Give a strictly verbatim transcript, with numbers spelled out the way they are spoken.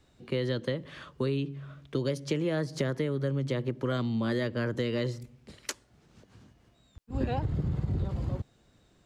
किया जाता है वही। तो गाइस चलिए आज जाते हैं उधर में, जाके पूरा मजा करते हैं गाइस।